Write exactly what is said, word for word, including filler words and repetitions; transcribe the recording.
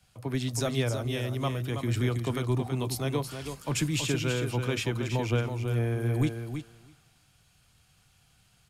powiedzieć zamiera. Nie, nie mamy tu jakiegoś wyjątkowego ruchu nocnego. Oczywiście, że w okresie być może